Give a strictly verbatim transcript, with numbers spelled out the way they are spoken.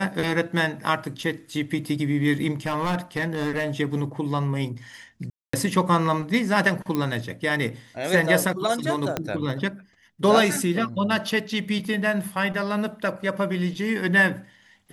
öğretmen artık ChatGPT gibi bir imkan varken öğrenciye bunu kullanmayın demesi çok anlamlı değil. Zaten kullanacak. Yani Evet sen abi yasaklasın kullanacak onu zaten. kullanacak. Zaten Dolayısıyla kullanacak. ona ChatGPT'den faydalanıp da yapabileceği ödev